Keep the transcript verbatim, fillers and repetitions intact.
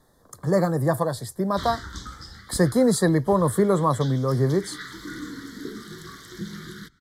λέγανε διάφορα συστήματα. Ξεκίνησε λοιπόν ο φίλος μας ο Μιλόγεβιτς